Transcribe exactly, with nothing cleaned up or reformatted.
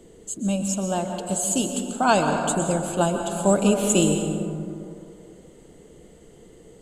may select a seat prior to their flight for a fee.